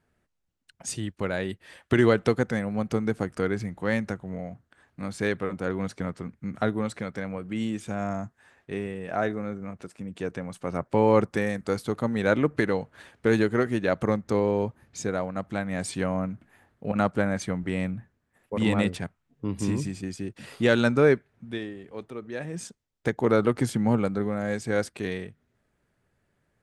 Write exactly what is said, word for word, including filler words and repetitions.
Sí, por ahí. Pero igual toca tener un montón de factores en cuenta, como, no sé, de pronto algunos que no, ten- algunos que no tenemos visa, eh, algunos de nosotros que ni siquiera tenemos pasaporte, entonces toca mirarlo, pero, pero yo creo que ya pronto será una planeación, una planeación bien, bien Formal. hecha. Sí, Ujú. sí, sí, sí. Y hablando de, de otros viajes, ¿te acuerdas lo que estuvimos hablando alguna vez, Sebas, que